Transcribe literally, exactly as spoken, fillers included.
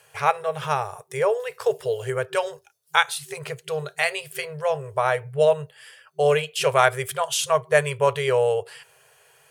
hand on heart, the only couple who I don't actually think have done anything wrong by one or each other, either they've not snogged anybody or